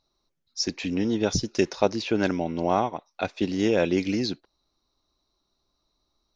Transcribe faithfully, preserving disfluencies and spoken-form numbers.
C'est une université traditionnellement noire, affiliée à l'Église.